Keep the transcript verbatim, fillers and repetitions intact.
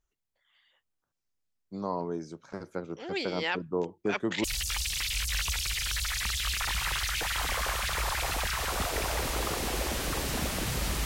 Non, mais je préfère, je préfère un Oui, peu ap- d'eau. Quelques après. gouttes.